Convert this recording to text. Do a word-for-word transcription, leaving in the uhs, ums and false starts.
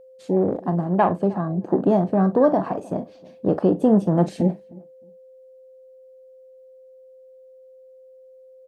是啊南岛非常普遍非常多的海鲜，也可以尽情的吃。